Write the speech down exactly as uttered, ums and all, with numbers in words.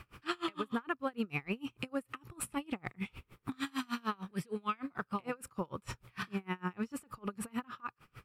It was not a Bloody Mary. It was apple cider. Ah, was it warm or cold? It was cold. Yeah, it was just a cold one because I had a hot